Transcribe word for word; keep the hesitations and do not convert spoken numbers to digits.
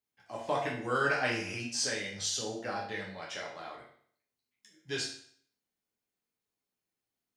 A fucking word I hate saying so goddamn much out loud. This